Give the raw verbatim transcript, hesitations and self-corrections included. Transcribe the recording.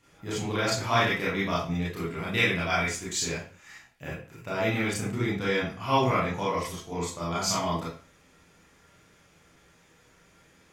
Jos mulla tuli äsken Heidegger-vivat, niin nyt tuli kyllä Derrida-väristyksiä. Että tämä inhimillisten pyrintöjen hauraiden korostus kuulostaa vähän samalta.